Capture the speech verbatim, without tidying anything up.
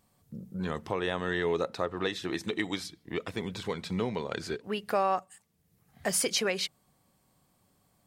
you know, polyamory or that type of relationship. It's, it was, I think we just wanted to normalise it. We got a situation